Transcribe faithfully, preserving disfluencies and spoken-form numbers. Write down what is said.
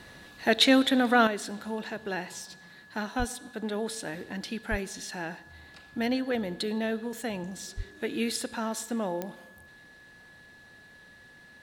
Her children arise and call her blessed, her husband also, and he praises her. Many women do noble things, but you surpass them all.